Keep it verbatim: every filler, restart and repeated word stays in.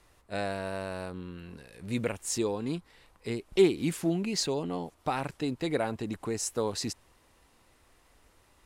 ehm, vibrazioni e, e i funghi sono parte integrante di questo sistema.